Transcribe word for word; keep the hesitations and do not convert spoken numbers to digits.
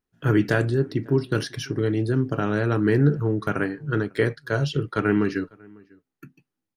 Habitatge tipus dels que s'organitzen paral·lelament a un carrer, en aquest cas el carrer Major.